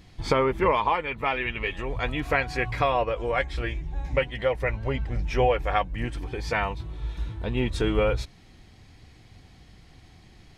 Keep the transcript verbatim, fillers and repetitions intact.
So if you're a high net value individual and you fancy a car that will actually make your girlfriend weep with joy for how beautiful it sounds, and you to uh,